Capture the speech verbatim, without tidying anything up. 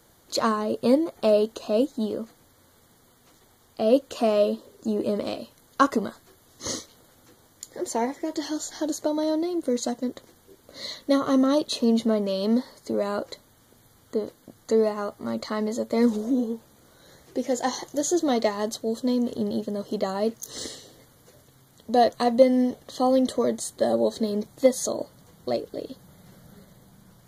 H I M A K U A K U M A. Akuma. I'm sorry, I forgot to how to spell my own name for a second. Now, I might change my name throughout the throughout my time as a therapist, because I, this is my dad's wolf name, and even though he died. But I've been falling towards the wolf name Thistle lately.